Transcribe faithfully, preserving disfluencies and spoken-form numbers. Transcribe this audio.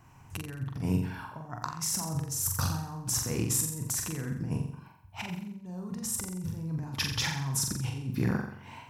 scared me, or I saw this clown's face and it scared me. Have you noticed anything about your child's behavior?